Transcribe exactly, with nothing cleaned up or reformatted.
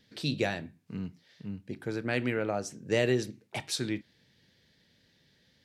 key game mm, mm. because it made me realize that, that is absolute